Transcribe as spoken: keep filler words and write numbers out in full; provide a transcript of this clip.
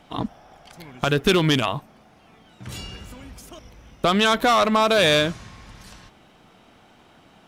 A jdete do mina. Tam nějaká armáda je.